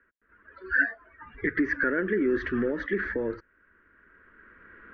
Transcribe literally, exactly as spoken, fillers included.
It is currently used mostly for